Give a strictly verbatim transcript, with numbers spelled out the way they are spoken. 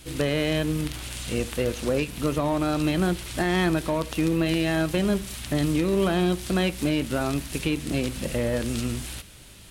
Then, if this wait goes on a minute and I caught you may have in it, then you'll have to make me drunk to keep me dead.